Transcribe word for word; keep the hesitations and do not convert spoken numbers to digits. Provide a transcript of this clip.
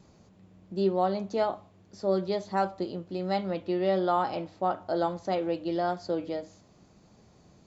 the volunteer soldiers helped to implement martial law and fought alongside regular soldiers